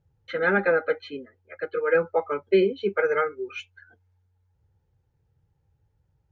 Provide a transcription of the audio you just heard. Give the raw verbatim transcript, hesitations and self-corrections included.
Xanel a cada petxina, ja que trobareu poc el peix i perdrà el gust.